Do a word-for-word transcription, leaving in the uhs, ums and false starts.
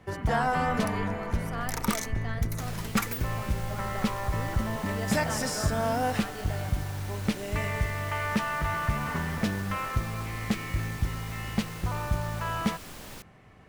Texas sun.